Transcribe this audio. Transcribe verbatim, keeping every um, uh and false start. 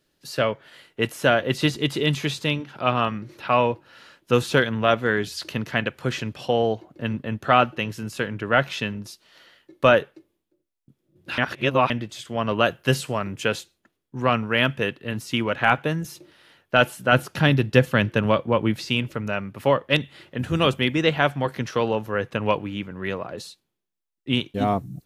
So it's uh, it's just it's interesting um, how those certain levers can kind of push and pull and, and prod things in certain directions, but I just want to let this one just run rampant and see what happens. That's that's kind of different than what, what we've seen from them before, and and who knows, maybe they have more control over it than what we even realize. Yeah,